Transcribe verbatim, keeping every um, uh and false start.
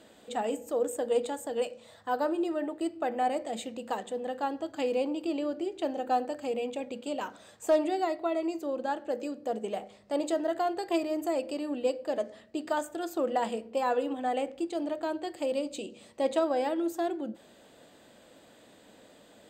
चाळीस चोर सगळेच्या सगळे आगामी निवडणुकीत पडणार आहेत अशी टीका चंद्रकांत खैरेंनी केली होती। चंद्रकांत खैरेंच्या टीकेला संजय गायकवाड यांनी जोरदार प्रत्युत्तर दिलंय। त्यांनी चंद्रकांत खैरेंचा एकेरी उल्लेख करत टीकास्त्र सोडलं आहे। ते यावेळी म्हणालेत की चंद्रकांत खैरेची त्याच्या वयानुसार बुद्धी